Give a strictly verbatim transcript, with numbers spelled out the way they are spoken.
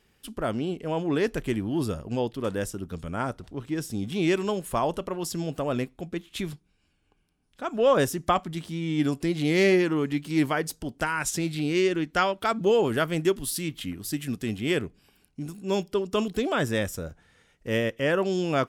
Isso pra mim é uma muleta que ele usa, uma altura dessa do campeonato, porque assim, dinheiro não falta pra você montar um elenco competitivo. Acabou, esse papo de que não tem dinheiro, de que vai disputar sem dinheiro e tal, acabou, já vendeu pro City, o City não tem dinheiro, então não, então não tem mais essa. É, era uma,